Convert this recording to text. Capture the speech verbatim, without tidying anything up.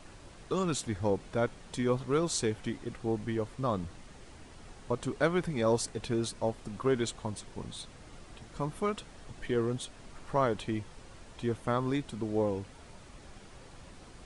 Earnestly hope that to your real safety it will be of none, but to everything else it is of the greatest consequence, to comfort, appearance, propriety, to your family, to the world.